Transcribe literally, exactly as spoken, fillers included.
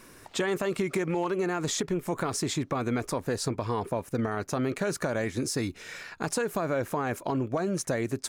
Jane, thank you. Good morning. And now the shipping forecast issued by the Met Office on behalf of the Maritime and Coast Guard Agency. At oh five oh five on Wednesday, the